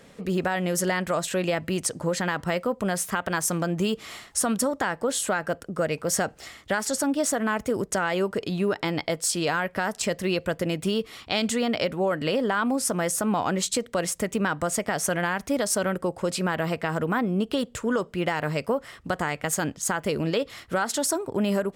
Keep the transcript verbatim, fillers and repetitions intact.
बिहिबार न्युजिल्यान्ड र अस्ट्रेलिया बीच घोषणा भएको पुनर्स्थापना सम्बन्धी सम्झौताको स्वागत गरेको छ। राष्ट्रसङ्घीय शरणार्थी उच्च आयोग यूएनएचसीआरका क्षेत्रीय प्रतिनिधि एन्ड्रियन एडवर्डले लामो समयसम्म अनिश्चित परिस्थितिमा बसेका शरणार्थी र शरणको खोजीमा रहेकाहरूमा निकै ठूलो पीड़ा रहेको बताएका छन्। साथै उनले राष्ट्रसङ्घ उनीहरू